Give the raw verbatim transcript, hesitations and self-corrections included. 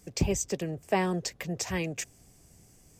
were tested and found to contain